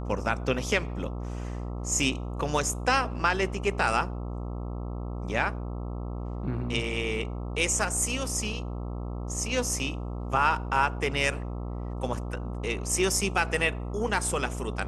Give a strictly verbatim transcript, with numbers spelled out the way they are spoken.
por darte un ejemplo, si como está mal etiquetada, ¿ya? Uh-huh. eh, esa sí o sí, sí o sí va a tener, como está, eh, sí o sí va a tener una sola fruta.